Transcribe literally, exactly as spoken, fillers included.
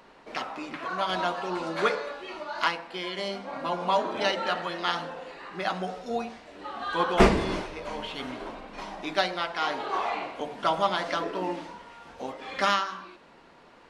tapi na na tolu we ai kere mau mau ai pe mo nga me amo ui ko do ni e o semi i kai nga kai o ka wa ngai ka tolu o ka